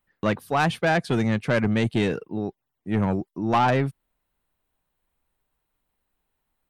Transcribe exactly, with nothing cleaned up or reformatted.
like flashbacks, or are they going to try to make it, you know, live?